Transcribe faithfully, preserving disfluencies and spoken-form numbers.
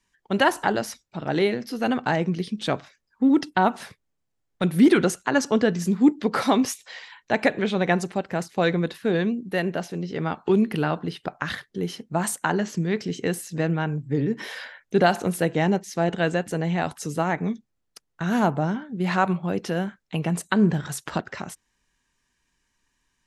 Und das alles parallel zu seinem eigentlichen Job. Hut ab. Und wie du das alles unter diesen Hut bekommst, da könnten wir schon eine ganze Podcast-Folge mit füllen, denn das finde ich immer unglaublich beachtlich, was alles möglich ist, wenn man will. Du darfst uns da gerne zwei, drei Sätze nachher auch zu sagen. Aber wir haben heute ein ganz anderes Podcast.